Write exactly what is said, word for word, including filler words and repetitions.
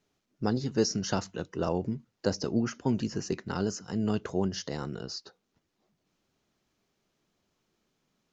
Manche Wissenschaftler glauben, dass der Ursprung dieses Signales ein Neutronenstern ist.